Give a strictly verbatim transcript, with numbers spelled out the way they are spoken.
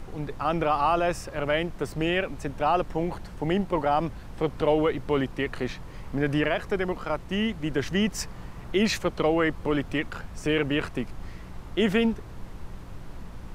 Und anderer Anlass erwähnt, dass mir ein zentraler Punkt von meinem Programm Vertrauen in die Politik ist. In einer direkten Demokratie wie der Schweiz ist Vertrauen in die Politik sehr wichtig. Ich finde,